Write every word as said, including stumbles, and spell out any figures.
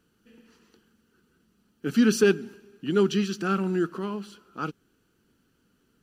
If you'd have said, you know Jesus died on your cross, I'd